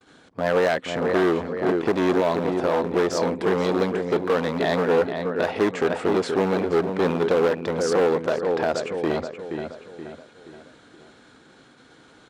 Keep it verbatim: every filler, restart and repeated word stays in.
My reaction grew, pity long withheld racing through me linked with burning anger, a hatred for this woman who had been the directing soul of that catastrophe.